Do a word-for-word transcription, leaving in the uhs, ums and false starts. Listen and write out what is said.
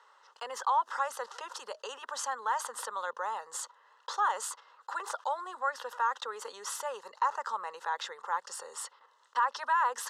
And is all priced at fifty to eighty percent less than similar brands. Plus, Quince only works with factories that use safe and ethical manufacturing practices. Pack your bags